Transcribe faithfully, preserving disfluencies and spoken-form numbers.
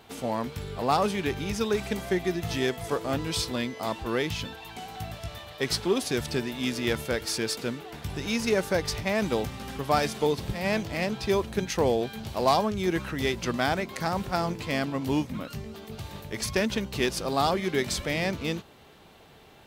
platform allows you to easily configure the jib for undersling operation. Exclusive to the EasyFX system, the EasyFX handle provides both pan and tilt control, allowing you to create dramatic compound camera movement. Extension kits allow you to expand in